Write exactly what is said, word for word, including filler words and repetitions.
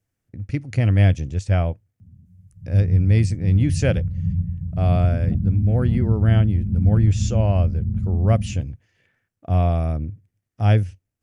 people can't imagine just how uh, amazing, and you said it, uh, the more you were around, you, the more you saw the corruption. Um, I've